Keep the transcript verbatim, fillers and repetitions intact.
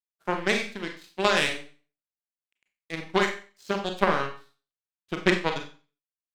for me to explain in quick, simple terms to people that